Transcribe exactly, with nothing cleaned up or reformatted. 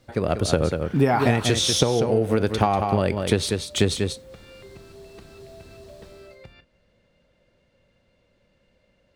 episode. Yeah. And it's just, and it's just so, so over the top, top like, like just, just, just, just.